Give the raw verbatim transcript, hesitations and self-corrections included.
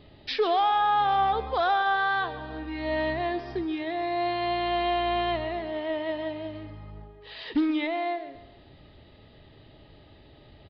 说过别思念，念。